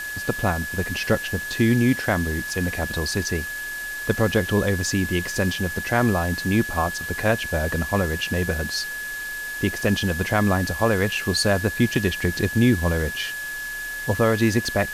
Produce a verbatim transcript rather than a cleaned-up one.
is the plan for the construction of two new tram routes in the capital city. The project will oversee the extension of the tram line to new parts of the Kirchberg and Hollerich neighbourhoods. The extension of the tram line to Hollerich will serve the future district of New Hollerich. Authorities expect